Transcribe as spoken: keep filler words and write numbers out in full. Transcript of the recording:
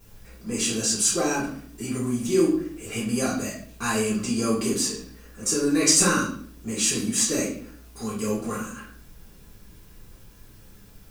Make sure to subscribe, leave a review, and hit me up at I am D O Gibson. Until the next time, make sure you stay on your grind.